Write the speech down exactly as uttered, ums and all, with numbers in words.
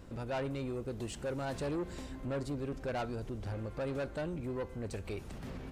ભગાડીને યુવકે દુષ્કર્મ આચર્યું. મરજી વિરુદ્ધ કરાવ્યું હતું ધર્મ પરિવર્તન. યુવક નજરકેદ.